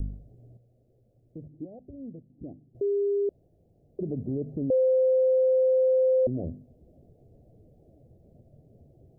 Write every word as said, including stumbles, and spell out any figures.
It's dropping the check. Bit of a glitch in more.